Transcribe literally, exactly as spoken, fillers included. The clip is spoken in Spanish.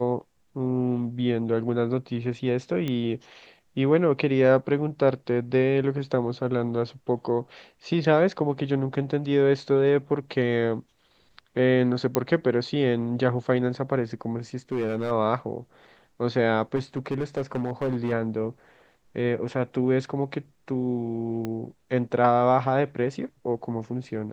mm, viendo algunas noticias y esto y, y bueno, quería preguntarte de lo que estamos hablando hace poco. Sí, sabes, como que yo nunca he entendido esto de por qué, eh, no sé por qué, pero sí, en Yahoo Finance aparece como si estuvieran abajo. O sea, pues tú que lo estás como holdeando, eh, o sea, tú ves como que tu entrada baja de precio o cómo funciona.